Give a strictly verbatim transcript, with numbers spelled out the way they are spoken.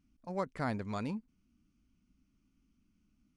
What kind of money?